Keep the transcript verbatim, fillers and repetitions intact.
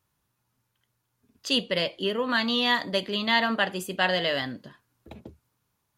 Chipre y Rumanía declinaron participar del evento.